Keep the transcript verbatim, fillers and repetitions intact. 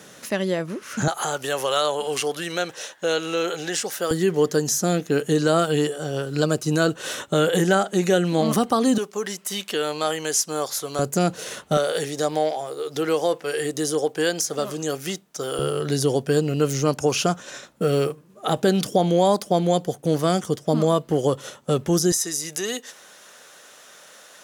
Férié à vous. Ah bien voilà, aujourd'hui même euh, le, les jours fériés, Bretagne cinq est là et euh, la matinale euh, est là également. On va parler de politique, euh, Marie Messmer, ce matin, euh, évidemment de l'Europe et des Européennes. Ça va venir vite, euh, les Européennes, le neuf juin prochain. Euh, à peine trois mois, trois mois pour convaincre, trois mois pour euh, poser ses idées.